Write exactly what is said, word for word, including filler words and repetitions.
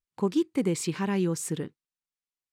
小切手で支払いをする。